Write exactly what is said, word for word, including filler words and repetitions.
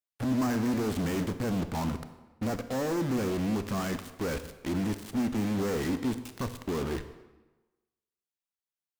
and my readers may depend upon it, that all blame which I express in this sweeping way is trustworthy.